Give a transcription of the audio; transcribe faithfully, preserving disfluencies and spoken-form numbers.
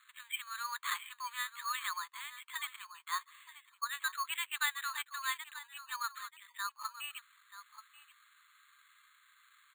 중심으로 다시 보면 좋을 영화들 추천해드립니다. 오늘도 독일을 기반으로 활동하는 독립영화 프로듀서 권미림